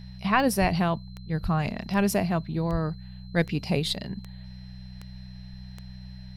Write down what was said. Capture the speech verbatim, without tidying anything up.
How does that help your client? How does that help your reputation?